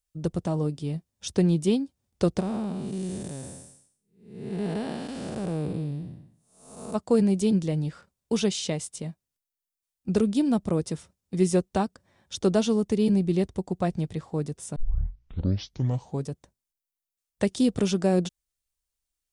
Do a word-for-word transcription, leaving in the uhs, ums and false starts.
до патологии, что не день, то спокойный день для них уже счастье. Другим, напротив, везет так, что даже лотерейный билет покупать не приходится. Просто находят. Такие прожигают